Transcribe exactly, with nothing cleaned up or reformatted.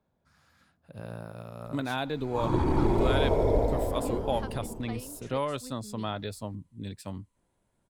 Uh, Men är det då, då är det alltså avkastningsrörelsen som är det som ni liksom